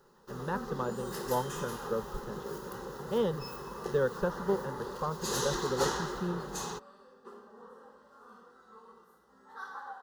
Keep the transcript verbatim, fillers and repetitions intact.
and maximizing long-term growth potential. And their accessible and responsive investor relations team